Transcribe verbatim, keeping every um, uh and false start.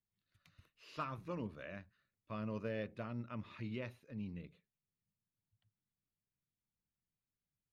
Lladdon nhw fe pan oedd e dan amheuaeth yn unig.